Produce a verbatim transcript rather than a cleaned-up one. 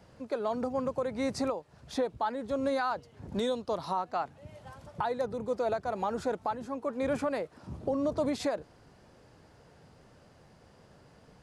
লণ্ডভণ্ড করে গিয়েছিল, সে পানির জন্যই আজ নিরন্তর হাহাকার। আইলা দুর্গত এলাকার মানুষের পানি সংকট নিরসনে উন্নত বিশ্বের